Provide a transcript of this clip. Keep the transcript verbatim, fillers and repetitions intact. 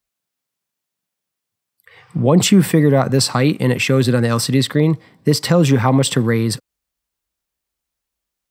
Once you've figured out this height and it shows it on the L C D screen, this tells you how much to raise